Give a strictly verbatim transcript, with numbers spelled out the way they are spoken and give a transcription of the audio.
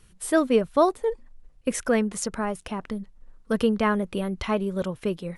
"Sylvia Fulton?" exclaimed the surprised captain, looking down at the untidy little figure.